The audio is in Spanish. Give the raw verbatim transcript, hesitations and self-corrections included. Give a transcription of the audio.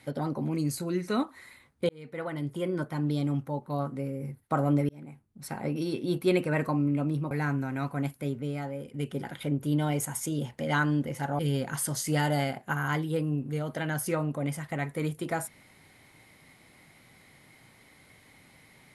lo toman como un insulto, eh, pero bueno, entiendo también un poco de por dónde viene. O sea, y, y tiene que ver con lo mismo hablando, ¿no? Con esta idea de, de que el argentino es así, es pedante, es arro- eh, asociar a, a alguien de otra nación con esas características